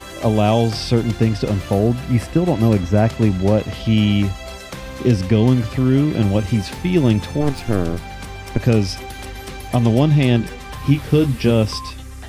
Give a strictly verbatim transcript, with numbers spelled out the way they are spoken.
allows certain things to unfold, you still don't know exactly what he is going through and what he's feeling towards her, because on the one hand, he could just